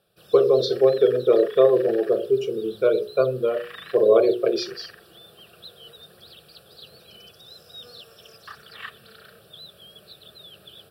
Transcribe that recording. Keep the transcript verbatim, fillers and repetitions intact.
Fue consecuentemente adoptado como cartucho militar estándar por varios países.